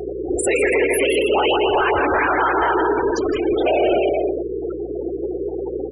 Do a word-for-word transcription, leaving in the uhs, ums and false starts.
So you're going to see white background on them.